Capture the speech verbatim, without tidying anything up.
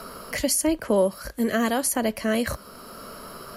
Crysau coch yn aros ar y cae.